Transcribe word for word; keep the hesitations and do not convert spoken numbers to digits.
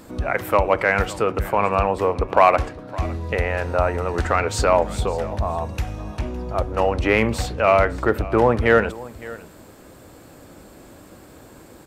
I felt like I understood the fundamentals of the product and uh, you know that we're trying to sell. So um, I've known James uh, Griffith Dooling here, and